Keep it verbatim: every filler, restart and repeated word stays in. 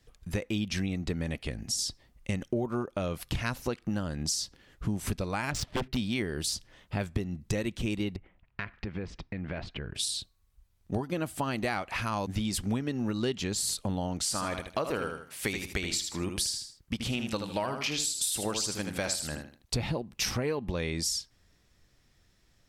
the Adrian Dominicans, an order of Catholic nuns who for the last fifty years have been dedicated activist investors. We're going to find out how these women religious, alongside other faith-based groups, became the largest source of investment to help trailblaze